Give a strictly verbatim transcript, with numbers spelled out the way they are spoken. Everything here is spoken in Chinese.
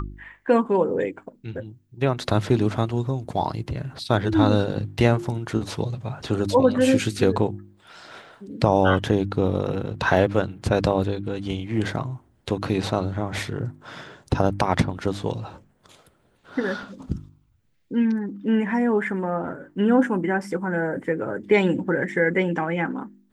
更合我的胃口。对，嗯，量子弹飞流传度更广一点，算是它嗯，的巅峰之作了吧？就是我觉得从叙事结是，构嗯，到这个台本，再到这个隐喻上，都可以算得上是它的大成之作了。是的，是的。嗯，你还有什么？你有什么比较喜欢的这个电影或者是电影导演吗？